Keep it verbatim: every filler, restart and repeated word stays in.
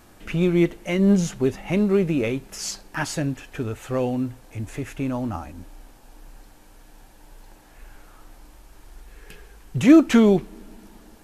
The period ends with Henry the eighth's ascent to the throne in fifteen oh nine. Due to